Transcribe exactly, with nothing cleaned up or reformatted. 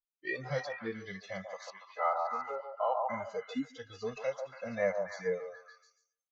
beinhaltet neben dem Kernfach Sexualkunde auch eine vertiefte Gesundheits- und Ernährungslehre.